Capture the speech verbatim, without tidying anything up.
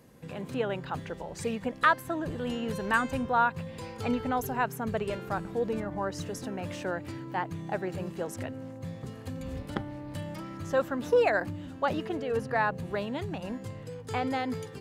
and feeling comfortable. So you can absolutely use a mounting block, and you can also have somebody in front holding your horse just to make sure that everything feels good. So from here, what you can do is grab rein and mane, and then